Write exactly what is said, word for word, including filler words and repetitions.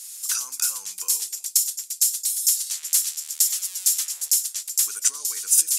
Compound bow. With a draw weight of fifty